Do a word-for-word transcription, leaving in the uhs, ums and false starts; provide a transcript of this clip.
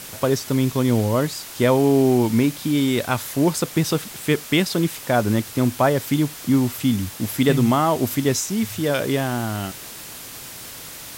aparece também em Clone Wars, que é o meio que a força personificada, né? Que tem um pai, a filha e o filho. O filho é do mal, o filho é Sith e a... E a...